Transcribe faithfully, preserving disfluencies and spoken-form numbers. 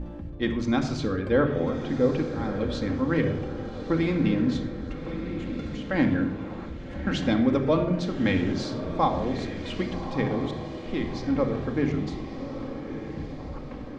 It was necessary, therefore, to go to the isle of Santa Maria, for the Indians, the Spaniard, furnished them with abundance of maize, fowls, sweet potatoes, pigs, and other provisions.